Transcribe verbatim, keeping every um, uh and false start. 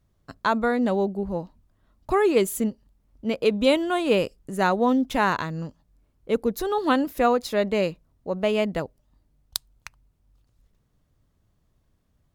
aber na wogu hɔ. Kor yɛ sin, na ebien no yɛ dza wontwaa ano. Ekutu no hɔn fɛw kyerɛ dɛ wɔbɛyɛ dɛw.